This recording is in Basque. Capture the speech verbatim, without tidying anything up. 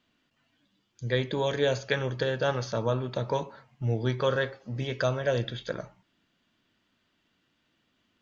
Gehitu horri azken urteetan zabaldutako mugikorrek bi kamera dituztela.